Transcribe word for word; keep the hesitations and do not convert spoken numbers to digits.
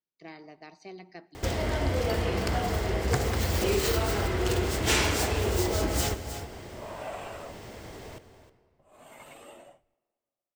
trasladarse a la capital.